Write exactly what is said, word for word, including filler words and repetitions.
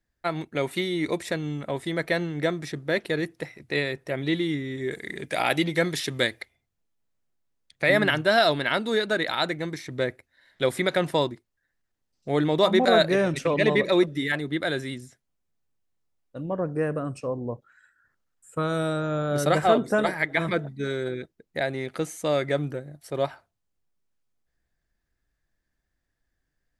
لو في اوبشن او في مكان جنب شباك، يا ريت تح- ت- تعملي لي تقعديني جنب الشباك. فهي من مم. عندها او من عنده يقدر يقعدك جنب الشباك لو في مكان فاضي. والموضوع المرة بيبقى الجاية إن في شاء الغالب الله بيبقى بقى. ودي يعني، وبيبقى لذيذ. المرة الجاية بقى إن شاء الله. بصراحة فدخلت بصراحة أنا حاج آه. احمد، آه، يعني قصة جامدة بصراحة.